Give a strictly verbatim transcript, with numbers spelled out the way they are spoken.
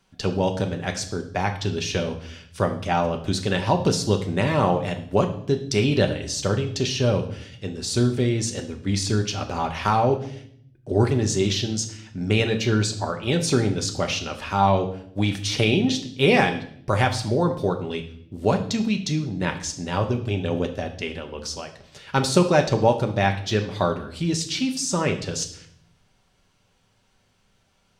to welcome an expert back to the show from Gallup, who's going to help us look now at what the data is starting to show in the surveys and the research about how organizations, managers are answering this question of how we've changed, and perhaps more importantly, what do we do next now that we know what that data looks like? I'm so glad to welcome back Jim Harter. He is Chief Scientist